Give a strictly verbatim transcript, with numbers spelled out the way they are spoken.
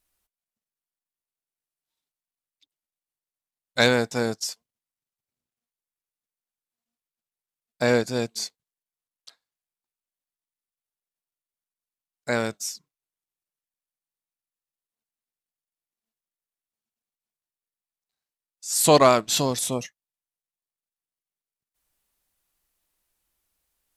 Evet, evet. Evet, evet. Evet. Sor abi, sor sor.